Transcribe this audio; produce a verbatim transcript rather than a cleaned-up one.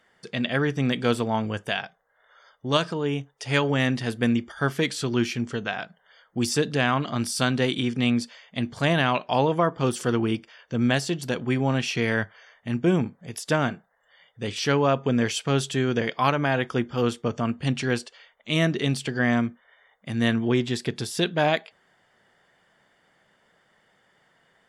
and everything that goes along with that. Luckily, Tailwind has been the perfect solution for that. We sit down on Sunday evenings and plan out all of our posts for the week, the message that we want to share, and boom, it's done. They show up when they're supposed to. They automatically post both on Pinterest and Instagram, and then we just get to sit back